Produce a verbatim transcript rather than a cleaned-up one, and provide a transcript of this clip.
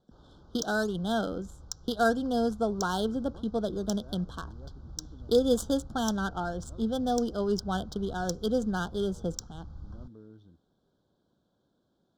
He already knows. He already knows the lives of the people that you're going to impact. It is his plan, not ours. Even though we always want it to be ours, it is not. It is his plan.